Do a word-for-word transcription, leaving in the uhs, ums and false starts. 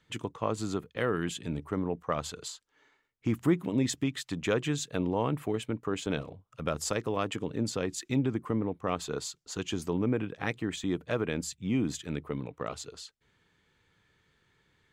causes of errors in the criminal process. He frequently speaks to judges and law enforcement personnel about psychological insights into the criminal process, such as the limited accuracy of evidence used in the criminal process.